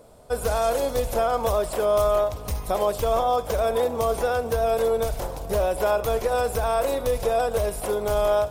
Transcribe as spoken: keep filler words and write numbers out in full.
ضرب تماشا تماشا کنین مازن درونه گذر به گذری به گلستونه